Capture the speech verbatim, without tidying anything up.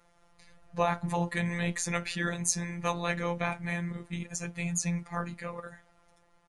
Black Vulcan makes an appearance in the Lego Batman movie as a dancing partygoer.